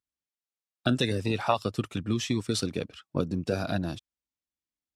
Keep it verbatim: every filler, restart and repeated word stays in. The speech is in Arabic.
أنتج هذه الحلقة تركي البلوشي وفيصل جابر، وقدمتها أنا